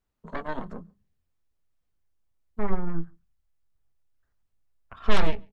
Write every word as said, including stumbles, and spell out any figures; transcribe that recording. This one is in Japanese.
かなと。うん。はい。